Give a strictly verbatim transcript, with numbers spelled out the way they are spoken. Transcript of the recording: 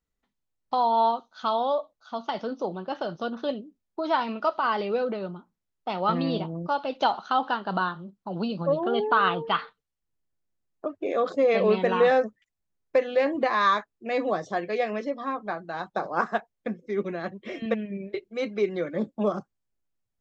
พอเขาเขาใส่ส้นสูงมันก็เสริมส้นขึ้นผู้ชายมันก็ปาเลเวลเดิมอะแต่ว่าอืมีดอะก็มไปเจาะเข้ากลางกระบาลของผู้หญิงคนโอ้นี้ก็เลยตายจ้ะโอเคโอเคโอ้ยเป็นไงล่ะเป็นเรื่องเป็นเรื่องดาร์กในหัวฉันก็ยังไม่ใช่ภาพนั้นนะแต่ว่าเป็นฟิลนั้นอืมมีดบินอยู่ในหัว